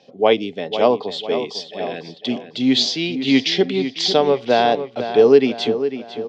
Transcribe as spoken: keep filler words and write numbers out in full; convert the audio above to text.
white evangelical space. And do do you see? Do you attribute some of that ability to